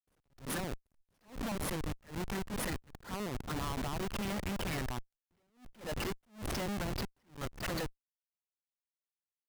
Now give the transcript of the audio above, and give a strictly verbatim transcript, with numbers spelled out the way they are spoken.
So, start by saving thirty-three percent with Colin on all body care and Canva. Then get a fifteen stem bunch of tulips for the